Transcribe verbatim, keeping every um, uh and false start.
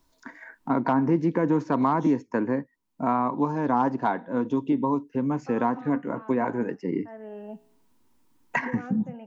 अ, गांधी जी का जो समाधि स्थल है अ, वो है राजघाट, अ, जो कि बहुत फेमस है। राजघाट हाँ आपको हाँ। याद होना चाहिए। अरे, नाम से